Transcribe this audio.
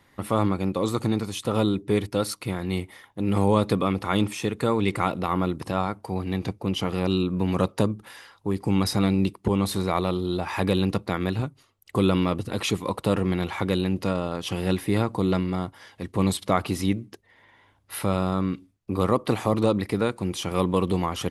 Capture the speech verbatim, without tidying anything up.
فاهمك. انت قصدك ان انت تشتغل بير تاسك، يعني ان هو تبقى متعين في شركة وليك عقد عمل بتاعك، وان انت تكون شغال بمرتب، ويكون مثلا ليك بونصز على الحاجة اللي انت بتعملها. كل ما بتكشف اكتر من الحاجة اللي انت شغال فيها، كل ما البونص بتاعك يزيد. فجربت الحوار ده قبل كده، كنت شغال برضو مع